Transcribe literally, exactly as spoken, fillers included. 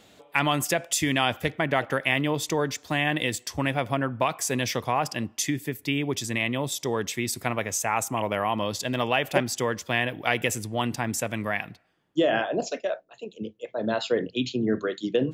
I'm on step two now. I've picked my doctor. Annual storage plan is twenty-five hundred bucks initial cost and two fifty, which is an annual storage fee. So kind of like a SaaS model there almost. And then a lifetime storage plan, I guess it's one time seven grand. Yeah. And that's like, a, I think if my math's right, an eighteen year break even.